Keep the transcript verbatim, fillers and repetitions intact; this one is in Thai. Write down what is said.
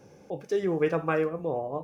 ผมจะอยู่ไปทำไมวะหมอ